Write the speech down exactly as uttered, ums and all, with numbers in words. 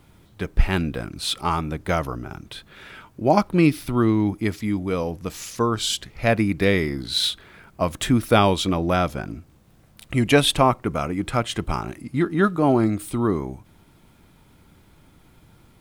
dependence on the government. Walk me through, if you will, the first heady days of two thousand eleven. You just talked about it. You touched upon it. You're, you're going through